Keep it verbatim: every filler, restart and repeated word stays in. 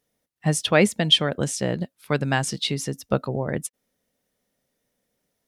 has twice been shortlisted for the Massachusetts Book Awards.